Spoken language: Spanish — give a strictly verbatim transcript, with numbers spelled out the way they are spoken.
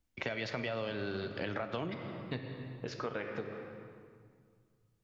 ¿Que habías cambiado el, el ratón? Es correcto.